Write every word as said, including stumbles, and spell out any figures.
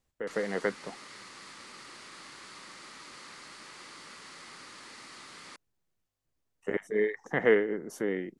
En efecto. Sí, sí, sí.